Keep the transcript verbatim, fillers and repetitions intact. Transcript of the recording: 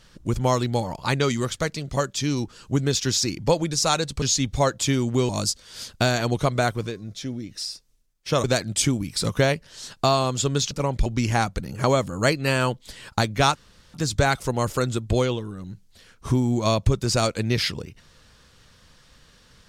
with Marley Marl. I know you were expecting part two with Mister C, but we decided to put C part two will uh, and we'll come back with it in two weeks. Shut up with that in two weeks, okay? Um, so Mister That will be happening. However, right now, I got this back from our friends at Boiler Room who uh, put this out initially.